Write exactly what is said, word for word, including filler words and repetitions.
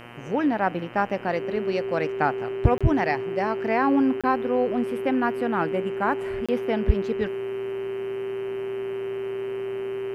vulnerabilitate care trebuie corectată. Propunerea de a crea un cadru, un sistem național dedicat este în principiu